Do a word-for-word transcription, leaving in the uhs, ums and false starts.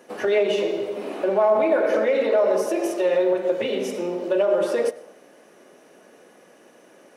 creation. And while we are created on the sixth day with the beast, and the number six